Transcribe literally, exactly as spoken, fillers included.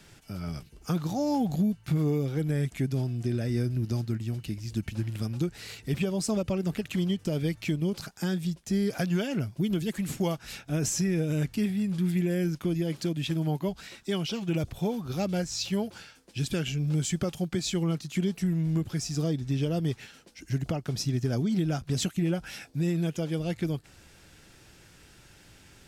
Euh, un grand groupe euh, rennais que Dandelion ou Dandelion qui existe depuis deux mille vingt-deux. Et puis avant ça, on va parler dans quelques minutes avec notre invité annuel. Oui, il ne vient qu'une fois. Euh, c'est euh, Kevin Douvillez, co-directeur du Chaînon Manquant et en charge de la programmation. J'espère que je ne me suis pas trompé sur l'intitulé, tu me préciseras, il est déjà là, mais je, je lui parle comme s'il était là. Oui, il est là, bien sûr qu'il est là, mais il n'interviendra que dans